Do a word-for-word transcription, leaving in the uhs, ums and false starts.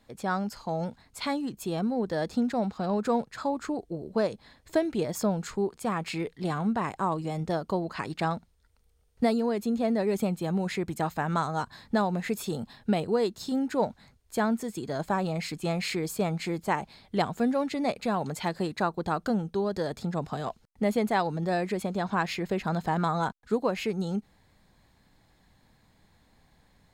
将从参与节目的听众朋友中抽出五位，分别送出价值两百澳元的购物卡一张。那因为今天的热线节目是比较繁忙啊，那我们是请每位听众将自己的发言时间是限制在两分钟之内，这样我们才可以照顾到更多的听众朋友。那现在我们的热线电话是非常的繁忙啊，如果是您